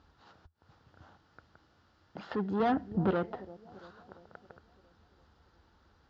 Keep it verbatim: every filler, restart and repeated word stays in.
судья дредд